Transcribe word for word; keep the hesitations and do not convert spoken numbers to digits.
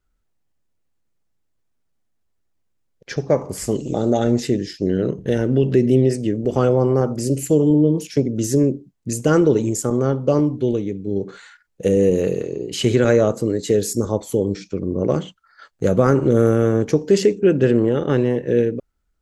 Çok haklısın. Ben de aynı şeyi düşünüyorum. Yani bu dediğimiz gibi bu hayvanlar bizim sorumluluğumuz. Çünkü bizim bizden dolayı, insanlardan dolayı bu e, şehir hayatının içerisinde hapsolmuş durumdalar. Ya ben e, çok teşekkür ederim ya. Hani e,